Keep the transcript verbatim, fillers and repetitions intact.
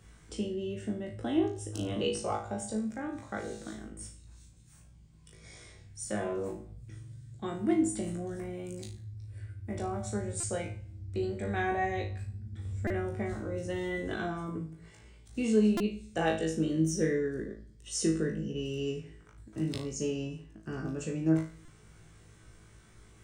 T V from McPlants, and a SWAT custom from Carly Plans. So on Wednesday morning, my dogs were just like being dramatic for no apparent reason. Um, usually that just means they're super needy and noisy, um, which I mean they're